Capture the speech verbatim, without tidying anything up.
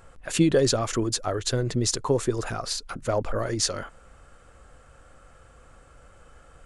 A few days afterwards, I returned to Mister Caulfield House at Valparaiso.